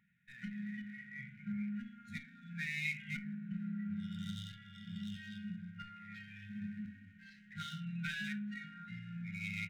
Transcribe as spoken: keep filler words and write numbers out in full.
Come back to me.